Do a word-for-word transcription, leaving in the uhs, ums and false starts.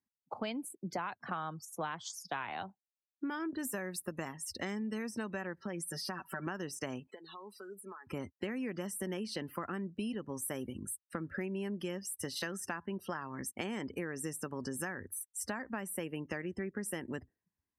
quince.com slash style. Mom deserves the best, and there's no better place to shop for Mother's Day than Whole Foods Market. They're your destination for unbeatable savings, from premium gifts to show-stopping flowers and irresistible desserts. Start by saving thirty-three percent with